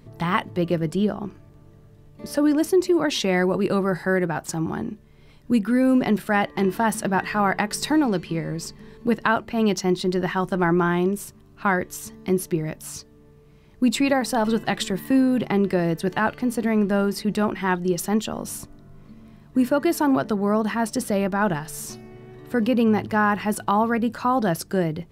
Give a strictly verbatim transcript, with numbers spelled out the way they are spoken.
that big of a deal. So we listen to or share what we overheard about someone. We groom and fret and fuss about how our external appears without paying attention to the health of our minds, hearts, and spirits. We treat ourselves with extra food and goods without considering those who don't have the essentials. We focus on what the world has to say about us, forgetting that God has already called us good